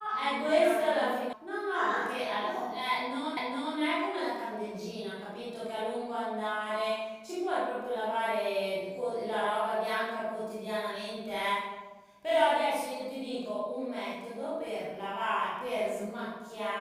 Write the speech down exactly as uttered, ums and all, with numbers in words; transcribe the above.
Eh, questa alla fine. No, no, perché eh, non, non è come la candeggina, capito? Che a lungo andare ci puoi proprio lavare co- la roba bianca quotidianamente, eh. Però adesso io ti dico un metodo per lavare, per smacchiare.